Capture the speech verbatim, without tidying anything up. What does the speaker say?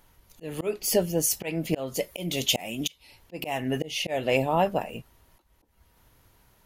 The routes of the Springfields interchange began with the Shirley Highway.